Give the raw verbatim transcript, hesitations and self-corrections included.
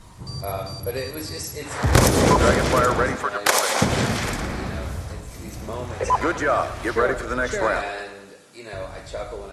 Um, but it was just, it's... Dragonfire ready for deployment. You know, it's these moments... Good job. Get sure, ready for the next sure. round. And, you know, I chuckle when